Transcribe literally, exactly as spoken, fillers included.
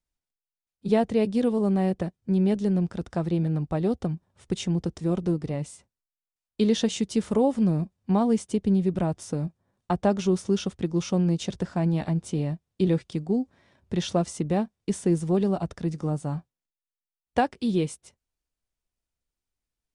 Я отреагировала на это немедленным кратковременным полетом в почему-то твердую грязь. И лишь ощутив ровную, малой степени вибрацию, а также услышав приглушенные чертыхания Антея и легкий гул, пришла в себя и соизволила открыть глаза. Так и есть.